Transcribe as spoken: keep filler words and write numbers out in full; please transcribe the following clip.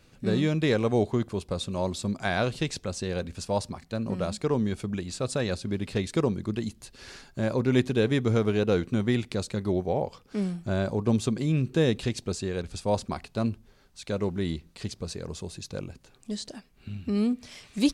Det är mm. ju en del av vår sjukvårdspersonal som är krigsplacerad i Försvarsmakten och mm. där ska de ju förbli så att säga, så blir det krig ska de ju gå dit. Eh, och det är lite det vi behöver reda ut nu, vilka ska gå var? Mm. Eh, och de som inte är krigsplacerade i Försvarsmakten ska då bli krigsplacerade hos oss istället. Just det. Mm. Mm.